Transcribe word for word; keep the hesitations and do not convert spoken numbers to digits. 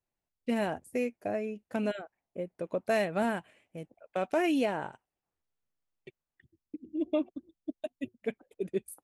じゃあ、正解かな。えっと、答えは、えっと、パパイヤ。よかったです。